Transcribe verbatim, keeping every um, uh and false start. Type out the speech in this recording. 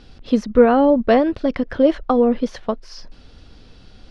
His brow bent like a cliff over his thoughts.